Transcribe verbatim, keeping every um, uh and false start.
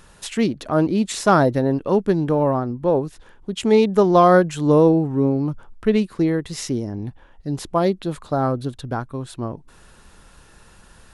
street on each side and an open door on both, which made the large, low room pretty clear to see in, in spite of clouds of tobacco smoke.